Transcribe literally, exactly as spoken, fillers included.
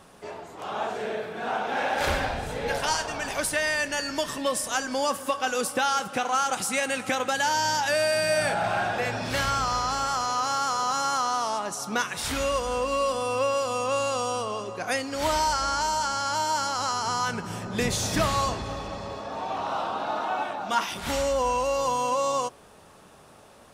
خادم الحسين المخلص الموفق الأستاذ كرار حسين الكربلائي للناس معشوق عنوان للشوق محبوب